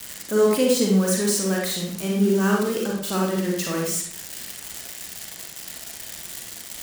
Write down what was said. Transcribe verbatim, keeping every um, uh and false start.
The location was her selection, and he loudly applauded her choice.